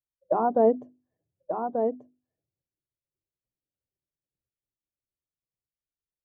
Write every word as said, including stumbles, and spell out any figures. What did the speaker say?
Arbeit, Arbeit.